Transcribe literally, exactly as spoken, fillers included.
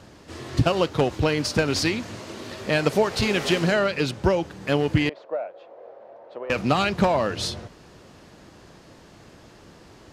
Tellico Plains, Tennessee. And the fourteen of Jim Hara is broke and will be a scratch. So we have nine cars.